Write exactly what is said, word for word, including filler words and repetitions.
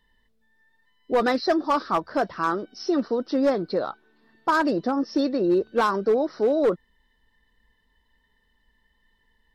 我们生活好课堂幸福志愿者八里庄西里朗读服务